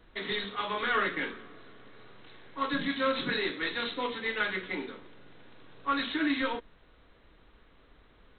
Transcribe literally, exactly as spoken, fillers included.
of American. Oh, if you don't believe me, just go to the United Kingdom. Oh, as soon as you